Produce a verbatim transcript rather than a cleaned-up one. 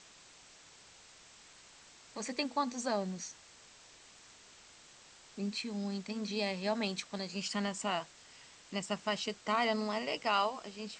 Você tem quantos anos? vinte e um, entendi. É, realmente, quando a gente tá nessa nessa faixa etária, não é legal a gente